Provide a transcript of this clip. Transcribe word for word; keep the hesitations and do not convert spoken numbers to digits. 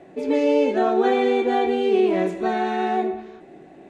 me the way that He has planned.